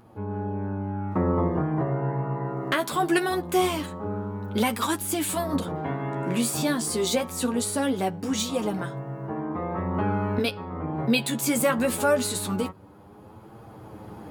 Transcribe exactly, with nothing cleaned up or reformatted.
Un tremblement de terre! La grotte s'effondre. Lucien se jette sur le sol, la bougie à la main. Mais, mais toutes ces herbes folles, ce sont des